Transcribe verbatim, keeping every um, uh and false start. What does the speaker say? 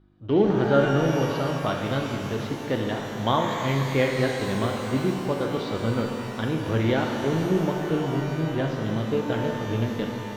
दोन हजार णव वर्सा फाझिलान दिग्दर्शीत केल्ल्या मावस अँड कॅट ह्या सिनेमांत दिलीप हो ताचो सहनट आनी भर्या पोन्नू मक्कल मुथू ह्या सिनेमांतय ताणें अभिनय केलो.